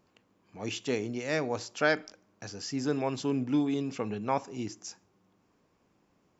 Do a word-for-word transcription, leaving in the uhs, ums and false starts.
moisture in the air was trapped as a season monsoon blew in from the northeast